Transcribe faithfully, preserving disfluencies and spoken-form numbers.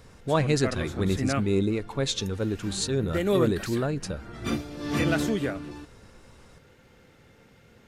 Why hesitate when it is merely a question of a little sooner or a little later? En la suya.